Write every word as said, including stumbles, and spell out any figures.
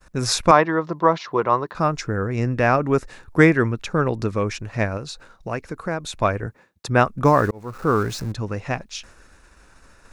The spider of the brushwood, on the contrary, endowed with greater maternal devotion, has, like the crab spider, to mount guard over hers until they hatch.